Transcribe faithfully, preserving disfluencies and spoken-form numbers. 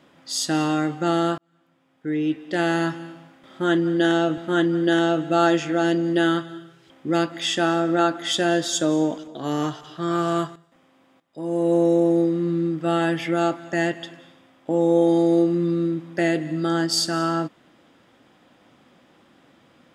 Sarva Prita Hanna Hanna Vajrana Raksha Raksha So Aha Om Vajrapet Om Padmasa